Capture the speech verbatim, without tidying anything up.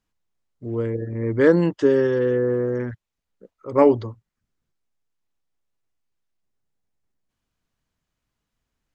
وبنت آه، روضة.